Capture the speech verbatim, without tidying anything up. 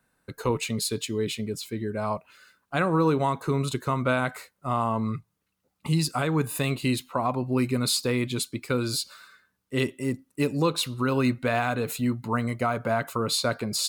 the coaching situation gets figured out. I don't really want Coombs to come back. Um, he's, I would think he's probably going to stay just because it, it, it looks really bad if you bring a guy back for a second